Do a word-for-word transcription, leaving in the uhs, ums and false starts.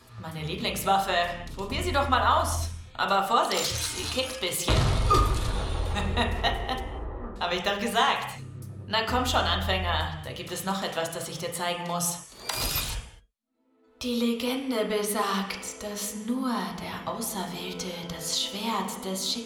Meine Lieblingswaffe. Probier sie doch mal aus. Aber Vorsicht, sie kickt ein bisschen. Hab ich doch gesagt. Na komm schon, Anfänger. Da gibt es noch etwas, das ich dir zeigen muss. Die Legende besagt, dass nur der Auserwählte das Schwert des Schicksals